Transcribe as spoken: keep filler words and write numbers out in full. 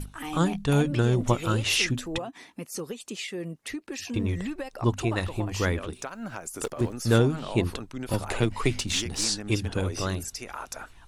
I don't know what I should do. Continued, looking at him gravely, but with no hint of coquettishness in her glance.